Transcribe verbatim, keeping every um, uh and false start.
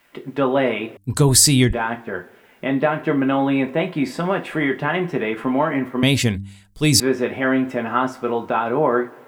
delay. Go see your doctor. And Doctor Manolian, thank you so much for your time today. For more information, please visit harrington hospital dot org.